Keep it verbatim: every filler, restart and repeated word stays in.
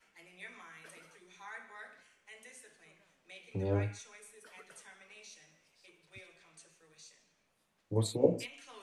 And in your mind, and through hard work and discipline, making the yeah. right choices and determination, it will come to fruition. What's that? In closing,